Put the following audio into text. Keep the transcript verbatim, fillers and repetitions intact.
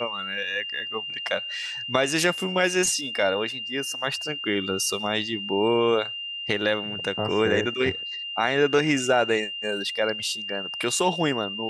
mano, é, é complicado. Mas eu já fui mais assim, cara. Hoje em dia eu sou mais tranquilo, eu sou mais de boa, relevo muita Tá coisa. Ainda dou, certo. ainda dou risada ainda dos caras me xingando. Porque eu sou ruim, mano. No,